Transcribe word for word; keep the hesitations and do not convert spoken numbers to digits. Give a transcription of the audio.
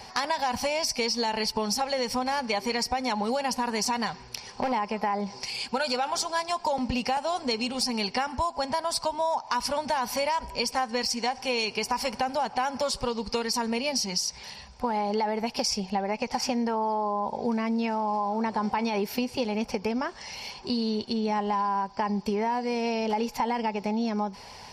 Ana Garcés, que es la responsable de zona de Acera España. Muy buenas tardes, Ana. Hola, ¿qué tal? Bueno, llevamos un año complicado de virus en el campo. Cuéntanos cómo afronta Acera esta adversidad que, que está afectando a tantos productores almerienses. Pues la verdad es que sí, la verdad es que está siendo un año, una campaña difícil en este tema y, y a la cantidad de la lista larga que teníamos